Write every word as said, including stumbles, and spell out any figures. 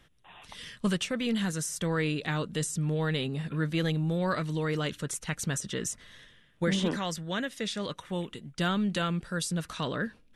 Well, the Tribune has a story out this morning revealing more of Lori Lightfoot's text messages, where mm-hmm. she calls one official a, quote, dumb, dumb person of color.